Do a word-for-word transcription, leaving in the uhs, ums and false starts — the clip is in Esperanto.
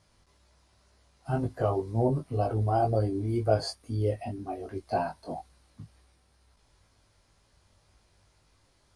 Ankaŭ nun la rumanoj vivas tie en majoritato.